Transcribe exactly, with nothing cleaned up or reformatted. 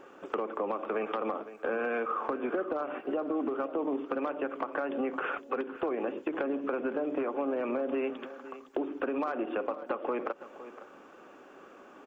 сродкаў масавай інфармацыі. Э, хоць гэта я быў бы гатовы ўспрымаць як паказнік прыстойнасці, калі прэзідэнт і ягоныя медыі успрымаліся пад такой